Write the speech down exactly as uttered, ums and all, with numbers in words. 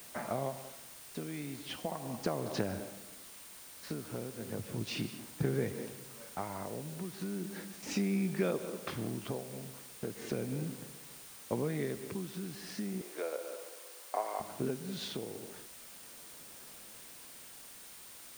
哦，这位创造者是何等的福气，对不对？啊，我们不是信一个普通的神，我们也不是信一个啊人手